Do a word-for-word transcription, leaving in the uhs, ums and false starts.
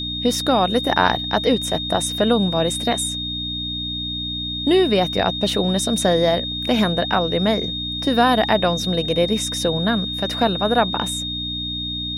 hur skadligt det är att utsättas för långvarig stress. Nu vet jag att personer som säger "det händer aldrig mig" tyvärr är de som ligger i riskzonen för att själva drabbas.